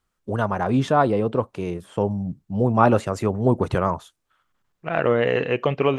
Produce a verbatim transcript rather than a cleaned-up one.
una maravilla y hay otros que son muy malos y han sido muy cuestionados. Claro, el, el control